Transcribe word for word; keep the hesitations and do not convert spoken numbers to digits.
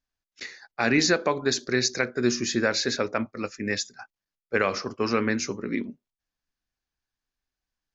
Arisa poc després tracta de suïcidar-se saltant per la finestra, però sortosament sobreviu.